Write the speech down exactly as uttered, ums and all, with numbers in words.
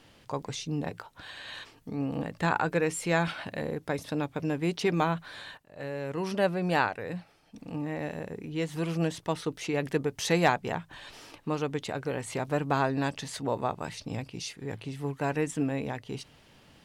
kogoś innego. Ta agresja, Państwo na pewno wiecie, ma różne wymiary. Jest w różny sposób się jak gdyby przejawia. Może być agresja werbalna, czy słowa właśnie, jakieś, jakieś wulgaryzmy, jakieś